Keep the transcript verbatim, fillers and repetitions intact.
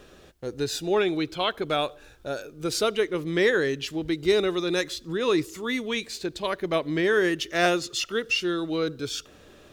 Uh, this morning we talk about uh, the subject of marriage. We'll begin over the next really three weeks to talk about marriage as Scripture would describe.